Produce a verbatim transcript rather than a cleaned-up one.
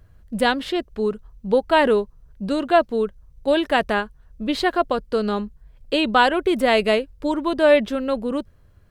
জামশেদপুর, বোকারো, দুর্গাপুর, কলকাতা, বিশাখাপত্তনম এই বারোটি জায়গায় পূর্বোদয়ের জন্য গুরুত্ব